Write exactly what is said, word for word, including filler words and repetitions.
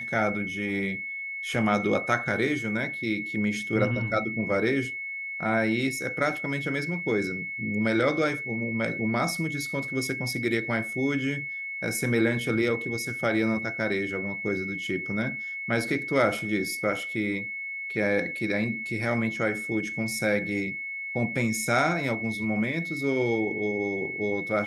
mercado de chamado atacarejo, né, que, que mistura Uhum. atacado com varejo, aí é praticamente a mesma coisa. O melhor do iFood, o me- o máximo de desconto que você conseguiria com o iFood é semelhante ali ao que você faria no atacarejo, alguma coisa do tipo, né? Mas o que que tu acha disso? Tu acha que que é que, ain- que realmente o iFood consegue compensar em alguns momentos ou, ou, ou tu